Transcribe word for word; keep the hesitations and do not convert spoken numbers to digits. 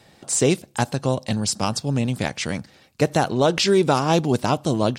Safe, ethical, and responsible manufacturing. Get that luxury vibe without the luxury